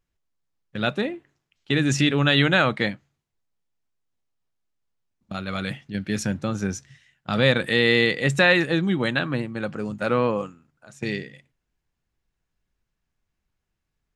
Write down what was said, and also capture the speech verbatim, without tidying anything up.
¿Te late? ¿Quieres decir una y una o qué? Vale, vale, yo empiezo entonces. A ver, eh, esta es, es muy buena, me, me la preguntaron hace...